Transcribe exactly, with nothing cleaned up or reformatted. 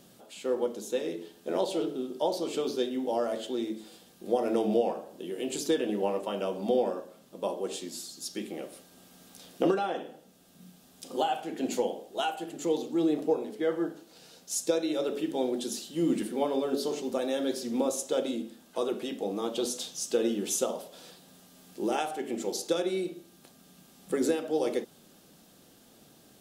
sure what to say. And it also, also shows that you are actually want to know more, that you're interested and you want to find out more about what she's speaking of. Number nine, laughter control. Laughter control is really important. If you ever study other people, which is huge, if you want to learn social dynamics, you must study other people, not just study yourself. Laughter control. Study, for example, like a